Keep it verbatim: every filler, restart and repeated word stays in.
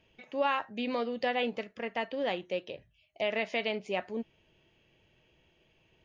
Proiektua bi modutara interpretatu daiteke: erreferentzia puntu